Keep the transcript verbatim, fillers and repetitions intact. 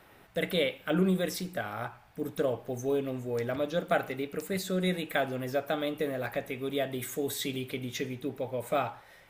perché all'università, purtroppo, voi o non voi, la maggior parte dei professori ricadono esattamente nella categoria dei fossili che dicevi tu poco fa,